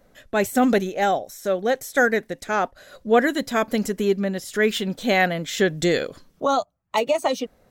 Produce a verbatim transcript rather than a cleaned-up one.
by somebody else. So let's start at the top. What are the top things that the administration can and should do? Well, I guess I should